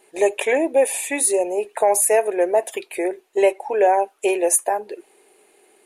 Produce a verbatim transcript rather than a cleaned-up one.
Le club fusionné conserve le matricule, les couleurs et le stade.